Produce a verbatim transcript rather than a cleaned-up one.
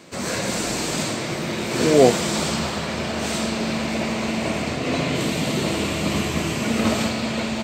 О!